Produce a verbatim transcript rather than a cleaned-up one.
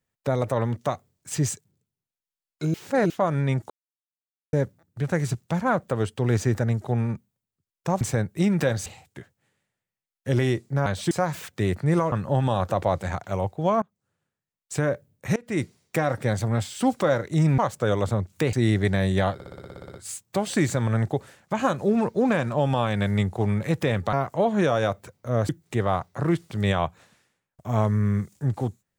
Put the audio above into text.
tällä tavalla, mutta siis leffan niin se, jotenkin se päräyttävyys tuli siitä niin kuin tavallisen intensihty. Eli nämä Safdiet, niillä on oma tapa tehdä elokuvaa. Se heti kärkeen semmoinen superinvasta, jolla se on tehtiivinen ja tosi semmoinen niin kuin vähän unenomainen niin kuin eteenpäin. Ohjaajat äh, sykkivä rytmi ja ähm, niin kuin